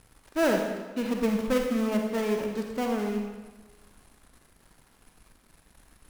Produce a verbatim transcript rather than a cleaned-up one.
First, she had been certainly afraid of discovery.